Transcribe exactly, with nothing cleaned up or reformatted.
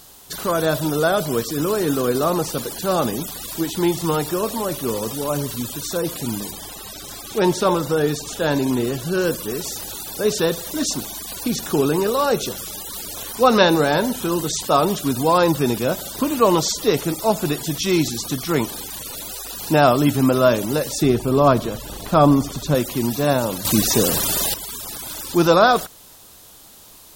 cried out in a loud voice, Eloi, Eloi, lama sabachthani, which means, my God, my God, why have you forsaken me? When some of those standing near heard this, they said, listen, he's calling Elijah. One man ran, filled a sponge with wine vinegar, put it on a stick and offered it to Jesus to drink. Now leave him alone, let's see if Elijah comes to take him down, he said. With a loud